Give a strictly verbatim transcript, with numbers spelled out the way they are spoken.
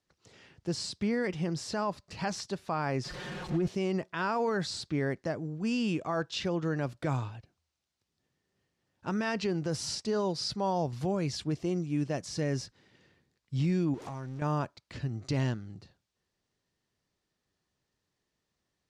The Spirit himself testifies within our spirit that we are children of God. Imagine the still small voice within you that says, "You are not condemned."